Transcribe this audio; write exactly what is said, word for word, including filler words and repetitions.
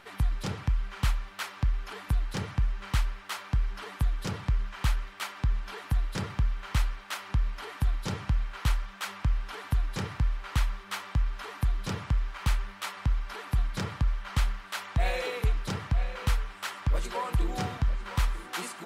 What you gonna do?